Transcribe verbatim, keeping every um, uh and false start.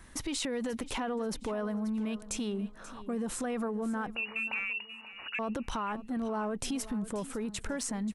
Please be sure that the kettle is boiling when you make tea, or the flavor will not fill the pot, and allow a teaspoonful for each person.